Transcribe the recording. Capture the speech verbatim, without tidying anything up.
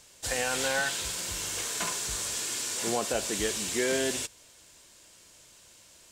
pan there. We want that to get good